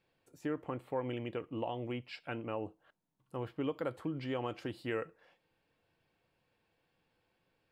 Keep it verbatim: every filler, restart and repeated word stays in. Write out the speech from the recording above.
zero point four millimeter long reach end mill. Now if we look at a tool geometry here,